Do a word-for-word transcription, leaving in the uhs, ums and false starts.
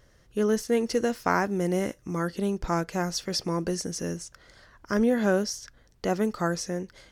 You're listening to the five minute Marketing Podcast for Small Businesses. I'm your host, Devin Carson,